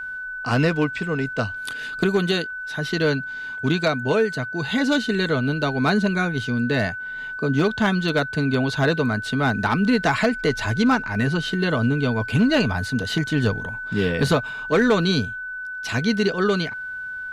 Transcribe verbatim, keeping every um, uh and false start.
안 해볼 필요는 있다. 그리고 이제 사실은 우리가 뭘 자꾸 해서 신뢰를 얻는다고만 생각하기 쉬운데 그 뉴욕타임즈 같은 경우 사례도 많지만 남들이 다 할 때 자기만 안 해서 신뢰를 얻는 경우가 굉장히 많습니다. 실질적으로. 예. 그래서 언론이 자기들이 언론이